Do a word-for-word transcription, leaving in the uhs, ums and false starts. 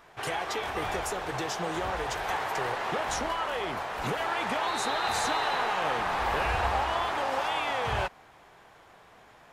Catch it, it picks up additional yardage after it. The twenty. There he goes left side. And